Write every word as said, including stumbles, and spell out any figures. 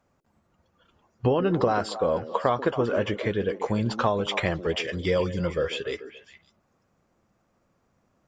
Born in Glasgow, Crockett was educated at Queen's College, Cambridge and Yale University.